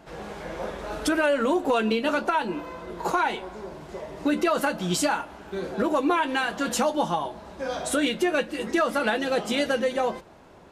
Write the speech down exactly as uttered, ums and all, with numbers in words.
就是如果你那个蛋快，会掉在底下；如果慢呢，就敲不好。所以这个掉下来那个结的要